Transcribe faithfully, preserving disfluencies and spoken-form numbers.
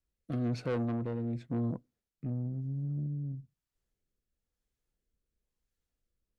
No me sale el nombre ahora mismo. Mm,